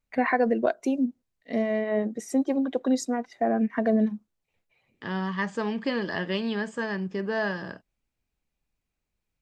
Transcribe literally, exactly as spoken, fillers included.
فاكرة حاجة دلوقتي. آه بس انتي ممكن تكوني سمعتي فعلا حاجة منهم. آه، حاسة ممكن الأغاني مثلا كده.